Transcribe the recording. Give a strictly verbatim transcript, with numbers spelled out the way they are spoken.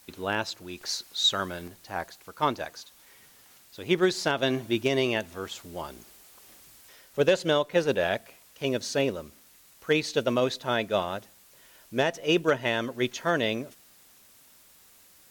last week's sermon text for context. So Hebrews seven, beginning at verse one. For this Melchizedek, king of Salem, priest of the Most High God, met Abraham returning